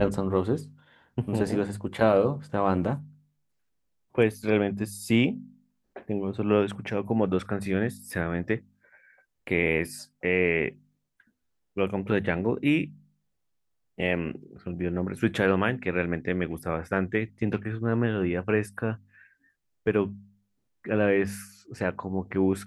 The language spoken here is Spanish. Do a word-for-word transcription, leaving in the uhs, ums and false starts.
Guns N' Roses. No sé si lo Ujú. has escuchado, esta banda. Pues realmente sí, tengo solo escuchado como dos canciones, sinceramente, que es eh, Welcome to the Jungle y em, se me olvidó el nombre, Sweet Child O' Mine, que realmente me gusta bastante. Siento que es una melodía fresca, pero a la vez, o sea, como que busca